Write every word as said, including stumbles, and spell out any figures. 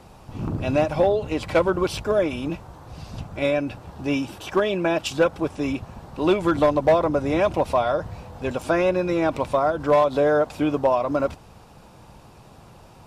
and that hole is covered with screen, and the screen matches up with the louvers on the bottom of the amplifier. There's a fan in the amplifier, draws air up through the bottom and up.